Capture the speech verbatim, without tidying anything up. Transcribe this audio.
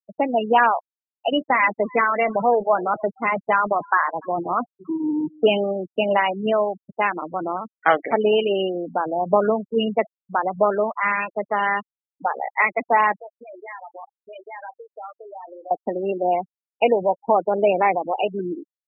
ဆက်နေရောက်အဲ့ဒီစာတကြောင်တဲ့မဟုတ်ဘောနော်တခြားကြောင်ပေါ်ပါတာပေါ့နော်ကျင်ကျင်လိုက်မျိုးကြမှာပေါ့နော်ကလေးလေးဗာလဲဘောလုံးကွင်းဗာလဲဘောလုံးအားကစားဗာလဲအားကစားတော့ပြင်ရတာပေါ့ပြင်ရတော့ဒီကြောင်တရားလေးတော့ကလေးလေးအဲ့လိုပေါ့ခေါ်တော့လဲလိုက်တာပေါ့အဲ့ဒီ